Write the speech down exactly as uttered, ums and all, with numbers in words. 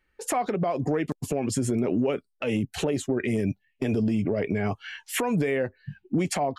Let's talking about great performances and what a place we're in in the league right now. From there, we talk